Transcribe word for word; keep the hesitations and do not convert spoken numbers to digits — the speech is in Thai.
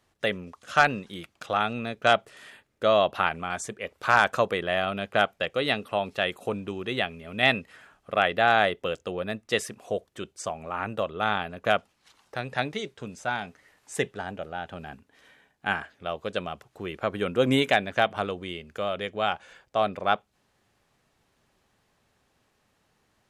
เต็มขั้นอีกครั้งนะครับก็ผ่านมาสิบเอ็ดภาคเข้าไปแล้วนะครับแต่ก็ยังครองใจคนดูได้อย่างเหนียวแน่นรายได้เปิดตัวนั้น เจ็ดสิบหกจุดสอง ล้านดอลลาร์นะครับทั้งทั้งที่ทุนสร้างสิบล้านดอลลาร์เท่านั้นอ่ะเราก็จะมาคุยภาพยนตร์เรื่องนี้กันนะครับฮาโลวีนก็เรียกว่าต้อนรับ